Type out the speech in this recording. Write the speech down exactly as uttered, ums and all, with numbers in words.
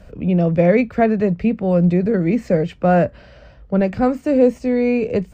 you know, very credited people and do their research. But when it comes to history, it's